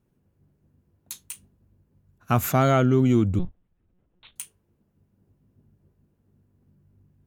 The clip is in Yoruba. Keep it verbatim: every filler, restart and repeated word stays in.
Afárá lórí odò.